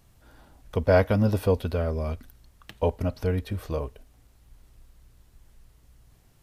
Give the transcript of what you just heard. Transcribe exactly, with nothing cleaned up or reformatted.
Go back under the filter dialog, open up thirty-two float.